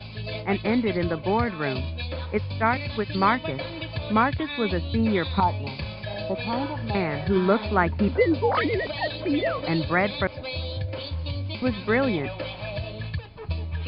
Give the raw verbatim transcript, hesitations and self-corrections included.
and ended in the boardroom. It starts with Marcus. Marcus was a senior partner, the kind of man who looked like he'd been born in a and bred for was brilliant.